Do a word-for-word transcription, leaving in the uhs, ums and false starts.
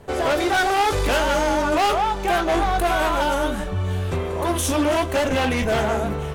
La vida loca, loca, loca, con su loca realidad.